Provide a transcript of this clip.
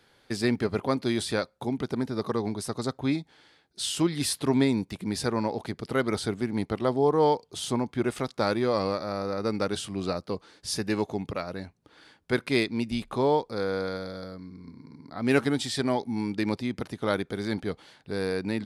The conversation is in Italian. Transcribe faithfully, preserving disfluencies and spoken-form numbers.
esempio, per quanto io sia completamente d'accordo con questa cosa qui, sugli strumenti che mi servono o che potrebbero servirmi per lavoro sono più refrattario a, a, ad andare sull'usato se devo comprare, perché mi dico eh, a meno che non ci siano mh, dei motivi particolari, per esempio eh, nel